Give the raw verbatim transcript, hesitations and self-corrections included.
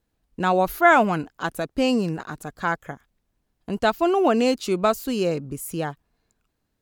na wɔfrɛɛ wɔn Atapenyin ne Atakakra. Ntafo no wɔn akyi reba so yɛ besia.